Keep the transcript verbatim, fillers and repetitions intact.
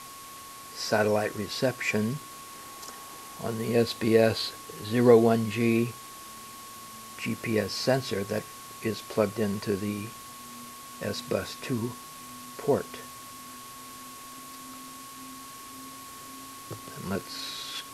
satellite reception on the S B S zero one G G P S sensor that is plugged into the S bus two port. And let's